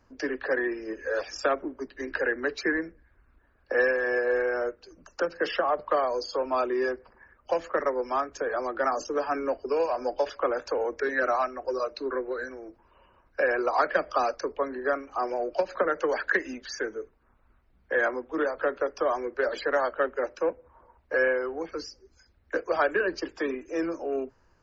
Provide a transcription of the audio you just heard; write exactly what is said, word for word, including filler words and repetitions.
diri karay xisaab u gudbin karay ma jirin dadka shacabka oo Soomaaliyeed qofka rabo maanta ama ganacsada ha noqdo ama qof kale oo danyar ha noqdo haduu rabo inuu lacag ka qaato bangigan ama uu qof kale wax ka iibsado ama guri ha ka gato ama beecsharo ha ka gato wuxuu waxa dhici jirtay in uu